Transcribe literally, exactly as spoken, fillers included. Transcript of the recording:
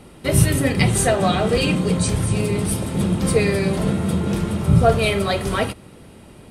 This is an X L R lead, which is used to plug in like mic